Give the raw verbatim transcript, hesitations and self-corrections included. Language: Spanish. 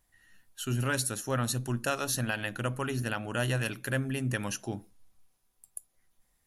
Sus restos fueron sepultados en la necrópolis de la muralla del Kremlin de Moscú.